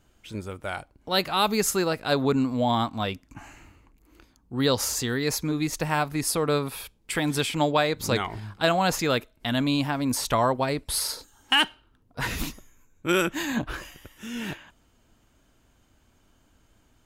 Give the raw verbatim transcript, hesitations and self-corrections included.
versions of that. Like, obviously, like, I wouldn't want, like, real serious movies to have these sort of transitional wipes. Like, no. I don't want to see, like, Enemy having star wipes.